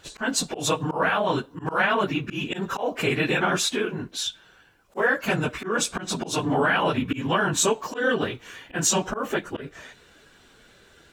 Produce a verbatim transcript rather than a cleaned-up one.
principles of morality, morality be inculcated in our students? Where can the purest principles of morality be learned so clearly and so perfectly?